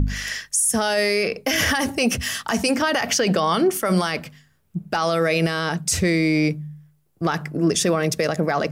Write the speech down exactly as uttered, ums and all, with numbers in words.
So I think I think I'd actually gone from like ballerina to like literally wanting to be like a rally